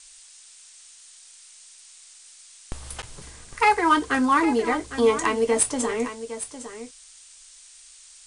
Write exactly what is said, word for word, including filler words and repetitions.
Hi everyone, I'm Lauren Meter, and I'm the guest designer. I'm the guest designer.